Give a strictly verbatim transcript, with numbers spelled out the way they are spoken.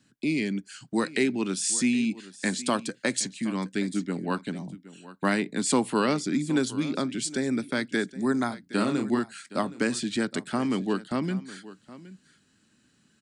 in, we're able to see and start to execute on things we've been working on, right? And so for us, even as we understand the fact that we're not done and we're our best is yet to come and we're coming,